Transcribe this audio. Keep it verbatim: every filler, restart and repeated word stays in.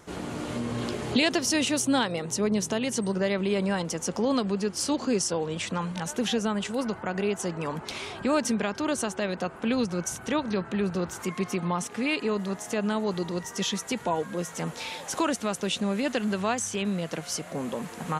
Лето все еще с нами. Сегодня в столице, благодаря влиянию антициклона, будет сухо и солнечно. Остывший за ночь воздух прогреется днем. Его температура составит от плюс двадцати трёх до плюс двадцати пяти в Москве и от двадцати одного до двадцати шести по области. Скорость восточного ветра два — семь метров в секунду.